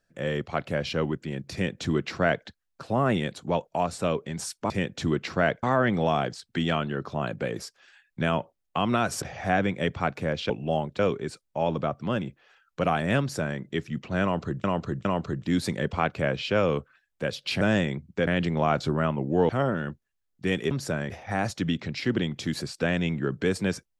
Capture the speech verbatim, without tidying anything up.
a podcast show with the intent to attract clients while also intent to attract hiring lives beyond your client base. Now, I'm not having a podcast show long term. It's all about the money. But I am saying if you plan on, on, on producing a podcast show that's changing, that changing lives around the world term, then I'm saying it has to be contributing to sustaining your business